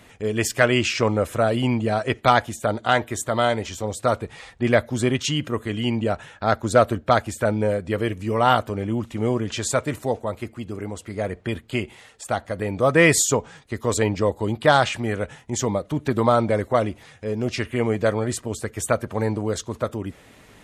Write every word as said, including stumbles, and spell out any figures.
eh, l'escalation fra India e Pakistan. Anche stamane ci sono state delle accuse reciproche. L'India ha accusato il Pakistan di aver violato nelle ultime ore il cessate il fuoco. Anche qui dovremo spiegare perché sta accadendo adesso, che cosa è in gioco in Kashmir, insomma tutte domande alle quali eh, noi cercheremo di dare una risposta e che state ponendo voi ascoltatori.